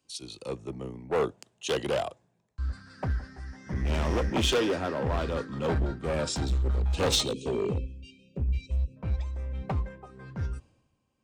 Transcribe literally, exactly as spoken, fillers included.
of the moon work. Check it out. Now let me show you how to light up noble gases with a Tesla coil.